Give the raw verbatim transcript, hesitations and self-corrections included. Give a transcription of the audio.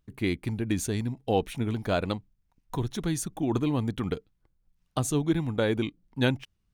കേക്കിന്റെ ഡിസൈനും ഓപ്ഷനുകളും കാരണം കുറച്ച് പൈസ കൂടുതൽ വന്നിട്ടുണ്ട്. അസൗകര്യമുണ്ടായതിൽ ഞാൻ